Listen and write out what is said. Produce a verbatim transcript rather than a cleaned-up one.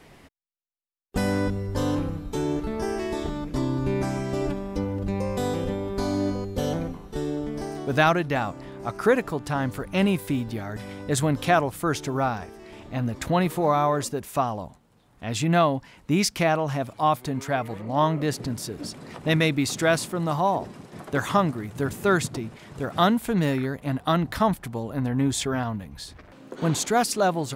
Without a doubt, a critical time for any feed yard is when cattle first arrive and the twenty-four hours that follow. As you know, these cattle have often traveled long distances. They may be stressed from the haul. They're hungry, they're thirsty, they're unfamiliar and uncomfortable in their new surroundings. When stress levels